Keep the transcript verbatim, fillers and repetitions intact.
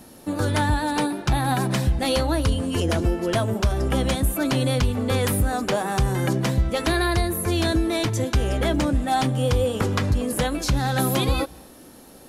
naye wayingira mu bulamu bwange byensonyiire binneesamba njagala n'ensi yonna etegeere munnange nti nze mukyala wo